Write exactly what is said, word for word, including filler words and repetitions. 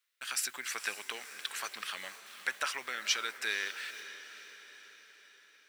איך הסיכוי לפטר אותו בתקופת מלחמה? בטח לא בממשלת...